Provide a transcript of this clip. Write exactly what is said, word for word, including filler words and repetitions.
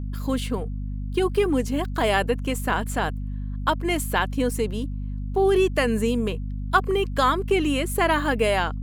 خوش ہوں کیونکہ مجھے قیادت کے ساتھ ساتھ اپنے ساتھیوں سے بھی پوری تنظیم میں اپنے کام کے لیے سراہا گیا۔